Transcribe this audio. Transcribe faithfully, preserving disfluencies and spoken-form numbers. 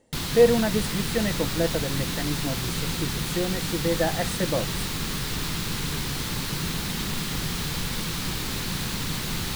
Per una descrizione completa del meccanismo di sostituzione si veda S-Box.